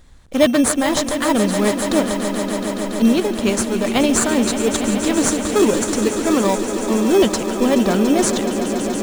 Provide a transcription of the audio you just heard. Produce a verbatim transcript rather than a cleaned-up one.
It had been smashed to atoms where it stood. In neither case were there any signs which could give us a clue as to the criminal or lunatic who had done the mischief.